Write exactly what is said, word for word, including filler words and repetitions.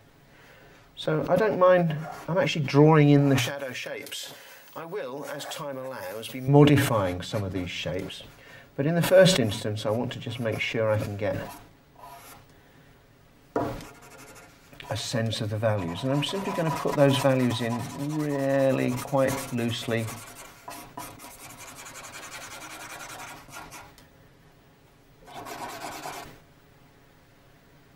So I don't mind, I'm actually drawing in the shadow shapes. I will, as time allows, be modifying some of these shapes, but in the first instance I want to just make sure I can get a sense of the values, and I'm simply going to put those values in really quite loosely.